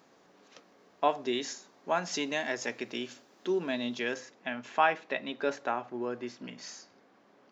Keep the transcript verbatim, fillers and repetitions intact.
Of these, one senior executive, two managers and five technical staff were dismissed.